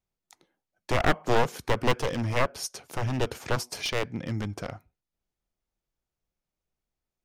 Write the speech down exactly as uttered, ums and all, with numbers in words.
Der Abwurf der Blätter im Herbst verhindert Frostschäden im Winter.